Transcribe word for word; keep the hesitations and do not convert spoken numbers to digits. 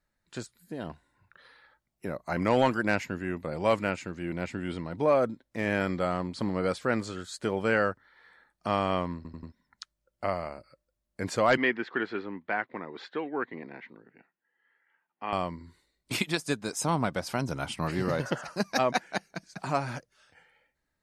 just, you know, you know, I'm no longer at National Review, but I love National Review. National Review's in my blood, and um, some of my best friends are still there. Um, uh, and so I made this criticism back when I was still working at National Review. Um, you just did that. Some of my best friends at National Review, right? um, uh,